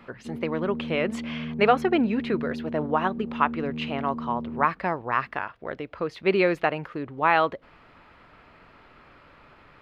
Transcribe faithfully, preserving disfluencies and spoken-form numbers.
since they were little kids. They've also been YouTubers with a wildly popular channel called Raka Raka, where they post videos that include wild